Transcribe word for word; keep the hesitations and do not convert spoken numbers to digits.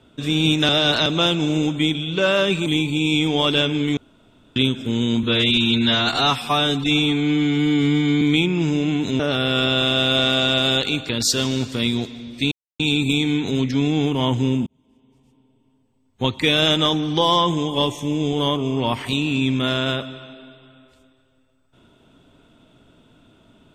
الذين آمنوا بالله ولم يفرقوا بين أحد منهم أولئك سوف يؤتيهم أجورهم وكان الله غفورا رحيما.